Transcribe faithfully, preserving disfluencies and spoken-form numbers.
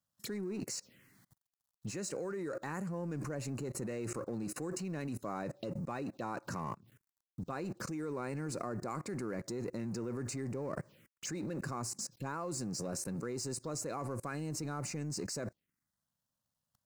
three weeks. Just order your at-home impression kit today for only fourteen ninety-five at Byte dot com. Byte clear liners are doctor-directed and delivered to your door. Treatment costs thousands less than braces, plus they offer financing options, except